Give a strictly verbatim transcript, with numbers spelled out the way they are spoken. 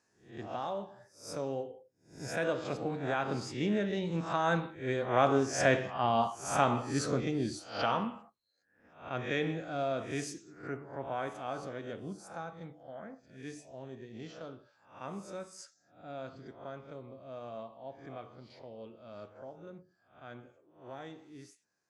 So instead of transporting the atoms linearly in time, we rather set uh, some discontinuous jump. And then uh, this provides us already a good starting point. This is only the initial ansatz uh, to the quantum uh, optimal control uh, problem. And why is